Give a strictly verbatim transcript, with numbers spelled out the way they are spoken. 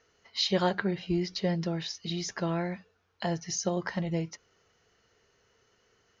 Chirac refused to endorse Giscard as the sole candidate.